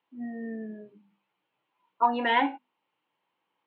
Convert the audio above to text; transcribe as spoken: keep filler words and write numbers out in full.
อืมเอางี้ไหม